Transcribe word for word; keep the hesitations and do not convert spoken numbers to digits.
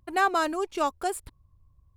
ઘટનામાંનું ચોક્કસ